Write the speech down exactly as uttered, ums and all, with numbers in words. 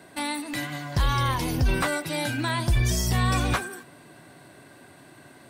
And I look at myself